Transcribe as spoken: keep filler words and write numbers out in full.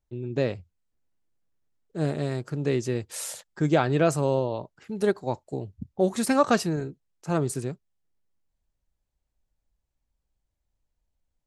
있는데, 예, 예, 근데 이제 그게 아니라서 힘들 것 같고, 어, 혹시 생각하시는 사람 있으세요?